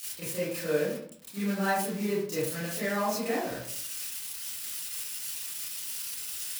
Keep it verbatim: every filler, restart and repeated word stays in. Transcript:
If they could, human life would be a different affair altogether.